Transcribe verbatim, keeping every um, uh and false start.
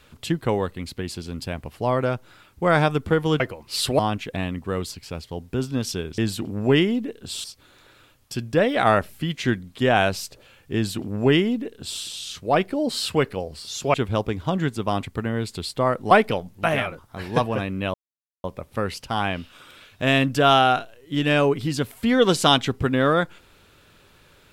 two co-working spaces in Tampa, Florida, where I have the privilege to launch and grow successful businesses. Is Wade. Today, our featured guest is Wade Swikel Swickles, Switch of helping hundreds of entrepreneurs to start. Swikel, bam! I love when I nail it the first time. And, uh, you know, he's a fearless entrepreneur.